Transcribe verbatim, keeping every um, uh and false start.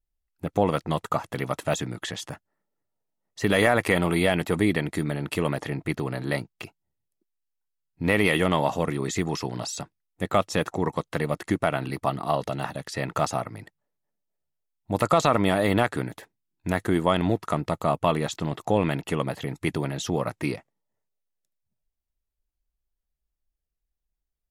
Ne polvet notkahtelivat väsymyksestä. Sillä jälkeen oli jäänyt jo viidenkymmenen kilometrin pituinen lenkki. Neljä jonoa horjui sivusuunnassa. Ne katseet kurkottelivat kypärän lipan alta nähdäkseen kasarmin. Mutta kasarmia ei näkynyt. Näkyi vain mutkan takaa paljastunut kolmen kilometrin pituinen suora tie.